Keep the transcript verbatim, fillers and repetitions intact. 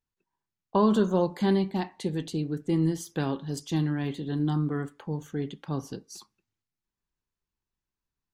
Older volcanic activity within this belt has generated a number of porphyry deposits.